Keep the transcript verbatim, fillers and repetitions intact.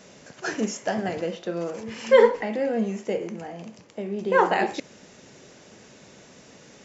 what is stun like vegetable I don't even use that in my everyday language